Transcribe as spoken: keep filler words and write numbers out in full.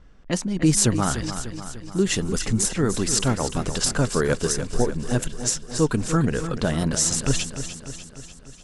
As may be surmised, Lucian was considerably startled by the discovery of this important evidence, so confirmative of Diana's suspicions.